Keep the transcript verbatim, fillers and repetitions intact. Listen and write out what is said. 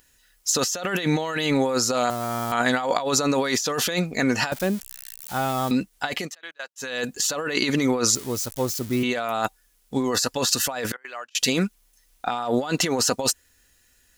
So Saturday morning was, uh, you know, I was on the way surfing and it happened. Um, I can tell you that uh, Saturday evening was, was supposed to be, uh, we were supposed to fly a very large team. Uh, one team was supposed